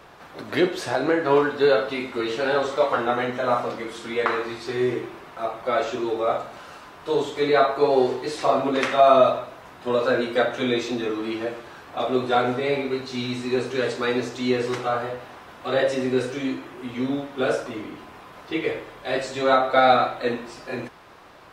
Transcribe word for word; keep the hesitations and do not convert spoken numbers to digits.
Gibbs helmet hold जो आपकी equation है उसका फंडामेंटल आपका गिब्स फ्री एनर्जी से आपका शुरू होगा, तो उसके लिए आपको इस फार्मूले का थोड़ा सा रिकैप्चुलेशन जरूरी है। आप लोग जानते हैं कि भाई ची is equal to H minus T S होता है और H is equal to you plus T V. ठीक है, एच जो है आपका